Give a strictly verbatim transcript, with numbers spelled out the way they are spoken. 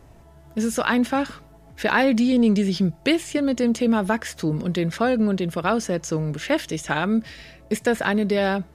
Es ist so einfach. Für all diejenigen, die sich ein bisschen mit dem Thema Wachstum und den Folgen und den Voraussetzungen beschäftigt haben, ist das eine der